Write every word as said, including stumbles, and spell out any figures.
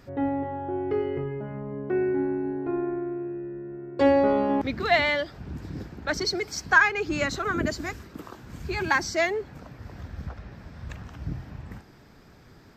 Miguel, was ist mit Steinen hier? Sollen wir das weg hier lassen?